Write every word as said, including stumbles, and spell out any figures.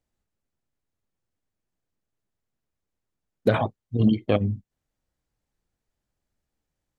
ده حقيقي فعلا.